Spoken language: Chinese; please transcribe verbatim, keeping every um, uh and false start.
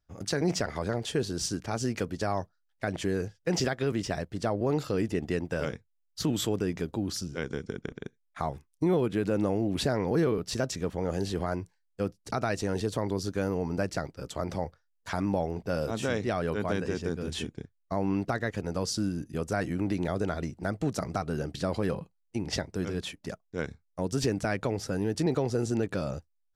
这样一讲好像确实是，它是一个比较感觉跟其他歌比起来比较温和一点点的诉说的一个故事。对对对对对。好，因为我觉得农舞像我有其他几个朋友很喜欢，有阿达以前有一些创作是跟我们在讲的传统砍蒙的曲调有关的一些歌曲。然后我们大概可能都是有在云林，然后在哪里南部长大的人比较会有印象对这个曲调。对。然后我之前在共生，因为今年共生是那个